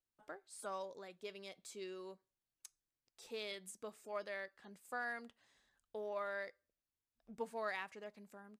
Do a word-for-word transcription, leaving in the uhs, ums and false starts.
So like giving it to kids before they're confirmed or before or after they're confirmed.